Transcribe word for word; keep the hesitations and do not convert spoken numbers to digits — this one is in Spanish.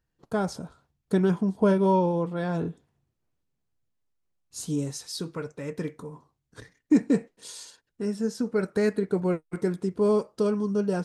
casa, que no es un juego real. Sí, ese es súper tétrico. Ese es súper tétrico porque el tipo, todo el mundo le